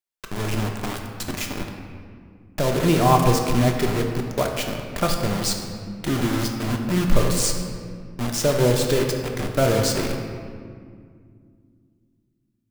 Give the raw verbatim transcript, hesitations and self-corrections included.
original Constitution, held any office connected with the collection of customs, duties, and imposts in the several states of the Confederacy.